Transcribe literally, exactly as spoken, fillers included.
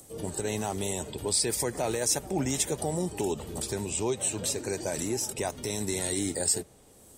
com treinamento, você fortalece a política como um todo. Nós temos oito subsecretarias que atendem aí essa